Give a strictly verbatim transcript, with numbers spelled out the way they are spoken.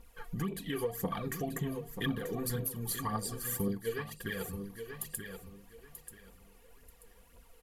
wird ihrer Verantwortung in der Umsetzungsphase voll gerecht werden.